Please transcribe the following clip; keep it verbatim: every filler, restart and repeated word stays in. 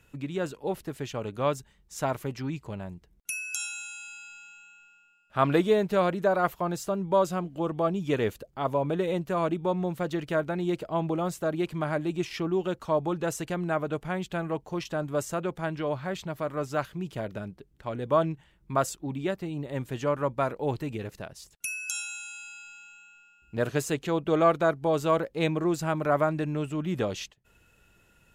جلوگیری از افت فشار گاز صرفه‌جویی کنند. حمله انتحاری در افغانستان باز هم قربانی گرفت. عوامل انتحاری با منفجر کردن یک آمبولانس در یک محله شلوغ کابل دست کم نود و پنج تن را کشتند و صد و پنجاه و هشت نفر را زخمی کردند. طالبان مسئولیت این انفجار را بر عهده گرفته است. نرخ سکه و دلار در بازار امروز هم روند نزولی داشت.